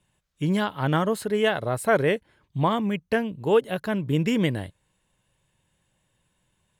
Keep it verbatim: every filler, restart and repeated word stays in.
ᱤᱧᱟᱹᱜ ᱟᱱᱟᱨᱚᱥ ᱨᱮᱭᱟᱜ ᱨᱟᱥᱟ ᱨᱮ ᱢᱟ ᱢᱤᱫᱴᱟᱝ ᱜᱚᱡ ᱟᱠᱟᱱ ᱵᱤᱸᱫᱤ ᱢᱮᱱᱟᱭ ᱾